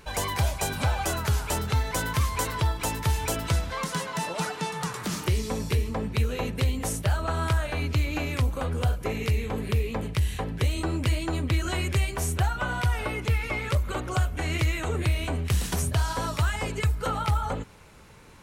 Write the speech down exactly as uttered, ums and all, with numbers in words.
День, день, білий день, вставай, дівко, клади угінь. День, день, білий день, вставай, дівко, клади угінь. Вставай, дівко.